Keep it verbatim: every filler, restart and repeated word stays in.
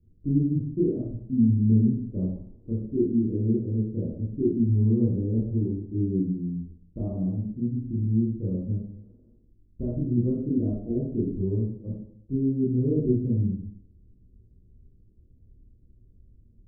det vi ser i mennesker, forskellige adfærd, forskellige måder at være på, øh, der er mange psykiske lidelser og sådan noget, der kan vi jo godt se, at der er forskel på os, og det er jo noget af det, som